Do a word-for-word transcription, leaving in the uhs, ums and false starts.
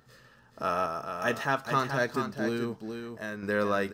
Uh, I'd have contacted, I'd have contacted Blue, Blue, and they're and like,